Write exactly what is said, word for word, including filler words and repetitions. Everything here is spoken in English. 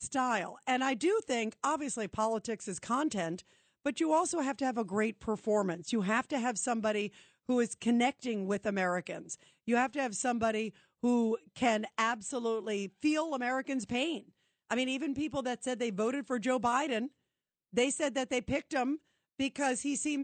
style. And I do think, obviously, politics is content, but you also have to have a great performance. You have to have somebody who is connecting with Americans. You have to have somebody who can absolutely feel Americans' pain. I mean, even people that said they voted for Joe Biden, they said that they picked him because he seemed